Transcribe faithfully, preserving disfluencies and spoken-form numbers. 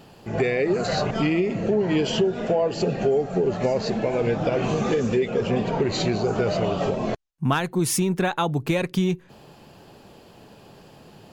ideias e, com isso, força um pouco os nossos parlamentares a entender que a gente precisa dessa reforma. Marcos Sintra Albuquerque.